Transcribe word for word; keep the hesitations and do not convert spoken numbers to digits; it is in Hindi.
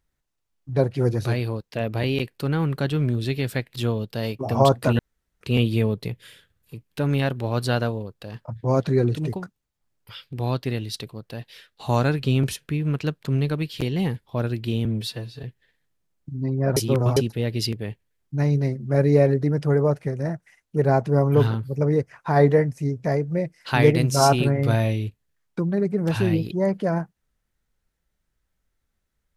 डर की वजह से। भाई होता है भाई, एक तो ना उनका जो म्यूजिक इफेक्ट जो होता है एकदम बहुत स्क्रीन तगड़ा। होती है ये होती है एकदम यार, बहुत ज्यादा वो होता है। बहुत तुमको रियलिस्टिक। बहुत ही रियलिस्टिक होता है। हॉरर गेम्स भी मतलब तुमने कभी खेले हैं हॉरर गेम्स ऐसे नहीं यार, किसी थोड़ा बहुत। पी सी पे या किसी पे? नहीं नहीं, मैं रियलिटी में थोड़े बहुत खेले हैं कि रात में हम लोग हाँ, मतलब ये हाइड एंड सीक टाइप में, हाइड लेकिन एंड रात सीक में। भाई। तुमने लेकिन वैसे ये भाई किया है क्या?